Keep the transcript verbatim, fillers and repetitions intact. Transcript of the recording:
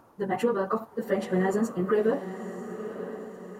The mature work of the French Renaissance engraver